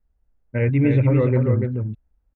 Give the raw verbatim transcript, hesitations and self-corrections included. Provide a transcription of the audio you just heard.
آه، دي ميزة حلوة جدا.